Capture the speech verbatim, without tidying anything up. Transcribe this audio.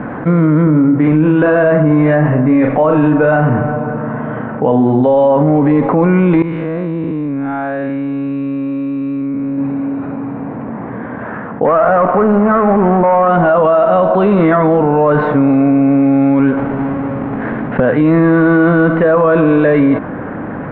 بالله يهدي قلبه والله بكل شيء عليم. وأطيعوا الله وأطيعوا الرسول فإن توليتم